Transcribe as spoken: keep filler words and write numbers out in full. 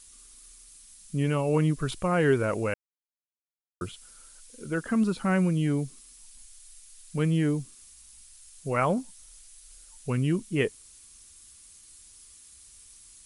You know, when you perspire that way, there comes a time when you, when you, well, when you it.